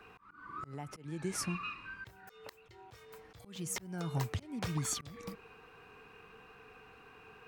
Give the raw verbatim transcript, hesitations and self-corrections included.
L'atelier des sons. Projet sonore en pleine ébullition.